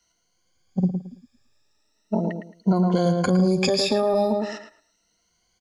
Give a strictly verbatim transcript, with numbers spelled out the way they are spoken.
Donc la communication,